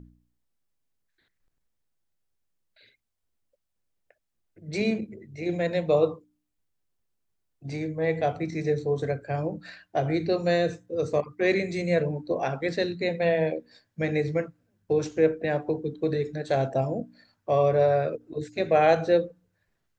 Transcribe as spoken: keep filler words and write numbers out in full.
जी जी मैंने बहुत जी मैं काफी चीजें सोच रखा हूँ। अभी तो मैं सॉफ्टवेयर इंजीनियर हूँ, तो आगे चल के मैं मैनेजमेंट पोस्ट पे अपने आप को खुद को देखना चाहता हूँ। और अ, उसके बाद जब